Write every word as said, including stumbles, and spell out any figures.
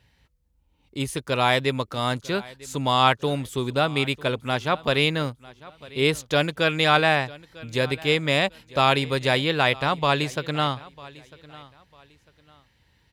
इस कराए दे मकानै च स्मार्ट होम सुविधां मेरी कल्पना शा परें न। एह् सटन्न करने आह्‌ला ऐ जद् के में ताड़ी बजाइयै लाइटां बाली सकनां!